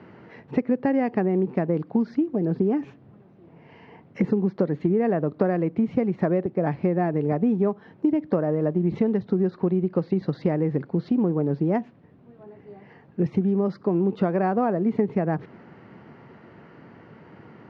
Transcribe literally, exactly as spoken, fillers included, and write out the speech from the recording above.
Secretaria académica del C U S I, buenos días. Es un gusto recibir a la doctora Leticia Elizabeth Grajeda Delgadillo, directora de la División de Estudios Jurídicos y Sociales del C U S I. Muy buenos días. Muy buenos días. Recibimos con mucho agrado a la licenciada